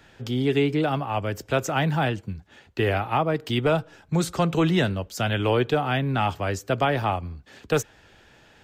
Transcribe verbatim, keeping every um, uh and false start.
G-Regel am Arbeitsplatz einhalten. Der Arbeitgeber muss kontrollieren, ob seine Leute einen Nachweis dabei haben. Das